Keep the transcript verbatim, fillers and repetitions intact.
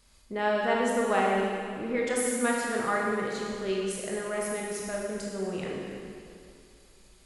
No, that is the way. You hear just as much of an argument as you please, and the rest may be spoken to the wind.